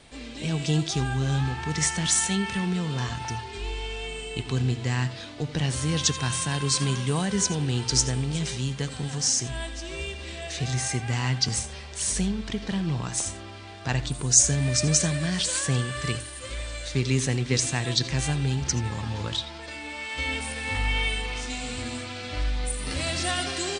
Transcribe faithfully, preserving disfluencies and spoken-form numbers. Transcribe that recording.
É alguém que eu amo por estar sempre ao meu lado e por me dar o prazer de passar os melhores momentos da minha vida com você. Felicidades sempre para nós, para que possamos nos amar sempre. Feliz aniversário de casamento, meu amor.